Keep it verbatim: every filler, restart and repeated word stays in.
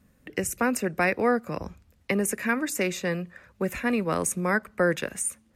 is sponsored by Oracle and is a conversation with Honeywell's Mark Burgess.